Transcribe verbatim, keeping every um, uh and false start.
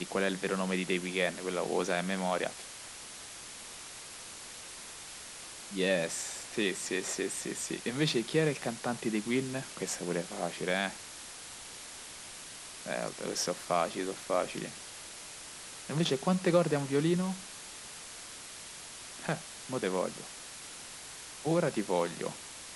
qual è il vero nome di The Weeknd, quello lo sai a memoria. Yes, sì, sì, sì, sì, sì. Invece chi era il cantante dei Queen? Questa pure è facile, eh. Eh, vabbè, queste sono facili, sono facili. Invece quante corde ha un violino? Eh, mo te voglio. Ora ti voglio.